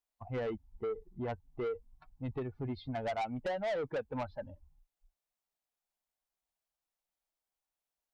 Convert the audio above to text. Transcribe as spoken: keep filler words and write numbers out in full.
部屋行って、やって、寝てるふりしながら、みたいなのはよくやってましたね。